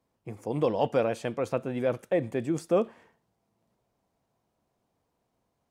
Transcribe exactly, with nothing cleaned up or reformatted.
In fondo l'opera è sempre stata divertente, giusto?